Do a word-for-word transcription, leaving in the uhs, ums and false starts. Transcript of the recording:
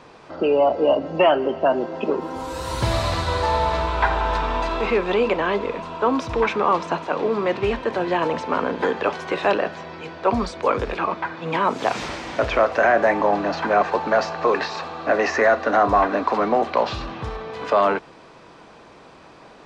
Det är väldigt, väldigt grovt. Huvudregeln är ju, de spår som är avsatta omedvetet av gärningsmannen vid brottstillfället, det är de spår vi vill ha, inga andra. Jag tror att det här är den gången som vi har fått mest puls, när vi ser att den här mannen kommer emot oss. För